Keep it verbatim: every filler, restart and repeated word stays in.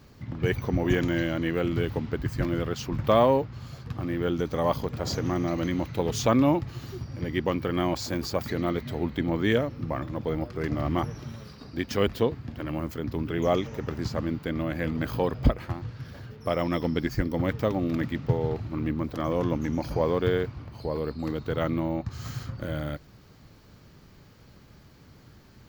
Veis cómo viene a nivel de competición y de resultados. A nivel de trabajo esta semana venimos todos sanos. El equipo ha entrenado sensacional estos últimos días. Bueno, no podemos pedir nada más. Dicho esto, tenemos enfrente un rival que precisamente no es el mejor para, para una competición como esta, con un equipo, con el mismo entrenador, los mismos jugadores, jugadores muy veteranos. Eh,